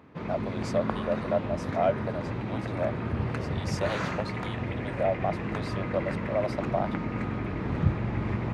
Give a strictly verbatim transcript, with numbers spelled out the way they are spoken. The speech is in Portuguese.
a poluição que é gerada nas fábricas, nas indústrias, né? E se a gente conseguir minimizar o máximo possível pela nossa parte,